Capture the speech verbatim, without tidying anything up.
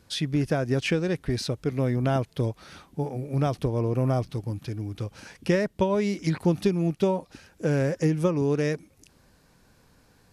possibilità di accedere, e questo ha per noi un alto, un alto valore, un alto contenuto, che è poi il contenuto eh, e il valore